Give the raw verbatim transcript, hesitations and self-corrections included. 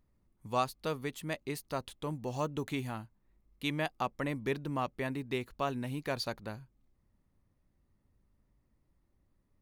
ਵਾਸਤਵ ਵਿੱਚ ਮੈਂ ਇਸ ਤੱਥ ਤੋਂ ਬਹੁਤ ਦੁਖੀ ਹਾਂ ਕਿ ਮੈਂ ਆਪਣੇ ਬਿਰਧ ਮਾਪਿਆਂ ਦੀ ਦੇਖਭਾਲ ਨਹੀਂ ਕਰ ਸਕਦਾ।